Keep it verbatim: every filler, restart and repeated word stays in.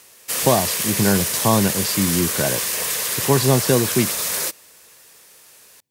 Plus, you can earn a ton of C E U credits. The course is on sale this week.